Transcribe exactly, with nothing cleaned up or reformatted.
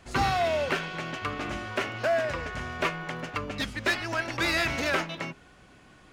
So, hey, if you genuine being here,